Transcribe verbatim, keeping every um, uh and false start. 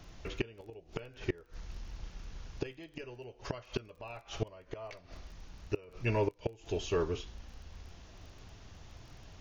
It's getting a little bent here. They did get a little crushed in the box when I got them, the, you know, the Postal Service.